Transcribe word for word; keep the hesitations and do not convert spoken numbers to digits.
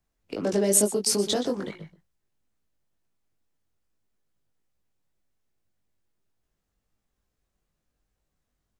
मतलब ऐसा कुछ सोचा तुमने?